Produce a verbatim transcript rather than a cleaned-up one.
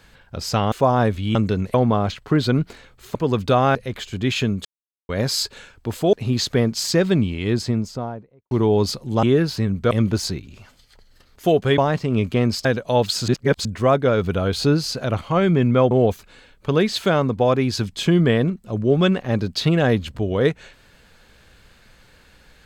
Assange, five years in London Belmarsh prison, couple of died extradition to the U S before he spent seven years inside Ecuador's years in Bel embassy. Four people fighting against of drug overdoses at a home in Melbourne North. Police found the bodies of two men, a woman and a teenage boy.